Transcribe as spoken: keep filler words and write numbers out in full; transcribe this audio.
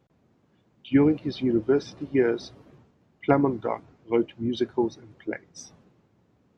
During his university years, Plamondon wrote musicals and plays.